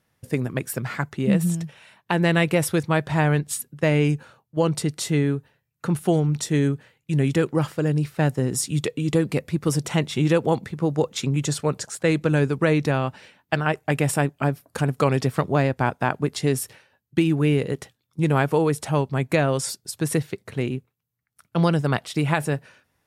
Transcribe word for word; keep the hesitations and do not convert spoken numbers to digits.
thing that makes them happiest. Mm-hmm. And then I guess with my parents, they wanted to conform to, you know, you don't ruffle any feathers. You, do, you don't get people's attention. You don't want people watching. You just want to stay below the radar. And I, I guess I, I've kind of gone a different way about that, which is be weird. You know, I've always told my girls specifically, and one of them actually has a